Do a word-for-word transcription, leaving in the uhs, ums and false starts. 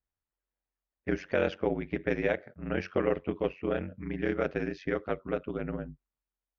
Euskarazko Wikipediak noizko lortuko zuen milioi bat edizio kalkulatu genuen.